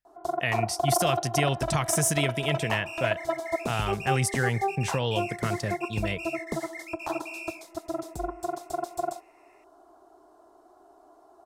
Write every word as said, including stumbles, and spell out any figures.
and you still have to deal with the toxicity of the internet, but um, at least you're in control of the content you make.